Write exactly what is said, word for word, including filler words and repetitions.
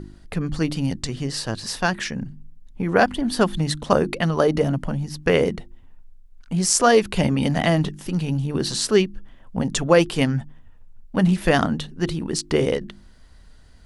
Completing it to his satisfaction, he wrapped himself in his cloak and lay down upon his bed. His slave came in and, thinking he was asleep, went to wake him, when he found that he was dead.